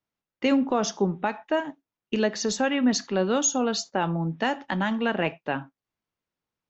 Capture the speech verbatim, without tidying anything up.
Té un cos compacte i l'accessori mesclador sol estar muntat en angle recte.